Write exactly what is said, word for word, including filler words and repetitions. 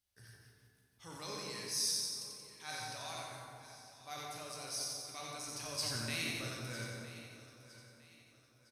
Herodias had a daughter. The Bible tells us, the Bible doesn't tell us her name, but the